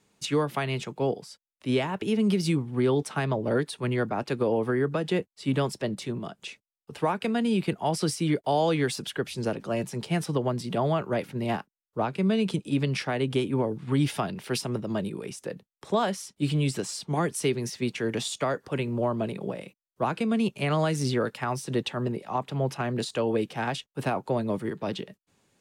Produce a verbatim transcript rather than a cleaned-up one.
your financial goals. The app even gives you real-time alerts when you're about to go over your budget so you don't spend too much. With Rocket Money, you can also see all your subscriptions at a glance and cancel the ones you don't want right from the app. Rocket Money can even try to get you a refund for some of the money wasted. Plus, you can use the Smart Savings feature to start putting more money away. Rocket Money analyzes your accounts to determine the optimal time to stow away cash without going over your budget.